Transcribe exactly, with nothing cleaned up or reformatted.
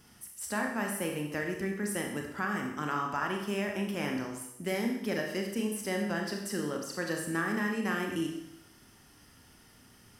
Start by saving thirty-three percent with Prime on all body care and candles. Then get a fifteen stem bunch of tulips for just nine ninety-nine each.